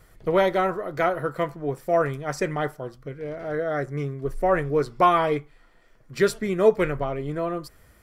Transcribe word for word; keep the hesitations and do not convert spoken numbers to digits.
The way I got her, got her comfortable with farting, I said my farts, but I, I mean with farting, was by just being open about it. You know what I'm saying?